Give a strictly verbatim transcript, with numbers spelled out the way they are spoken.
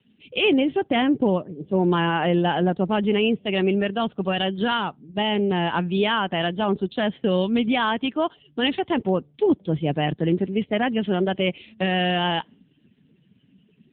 E nel frattempo, insomma, la, la tua pagina Instagram, il Merdoscopo, era già ben avviata, era già un successo mediatico, ma nel frattempo tutto si è aperto, le interviste radio sono andate eh,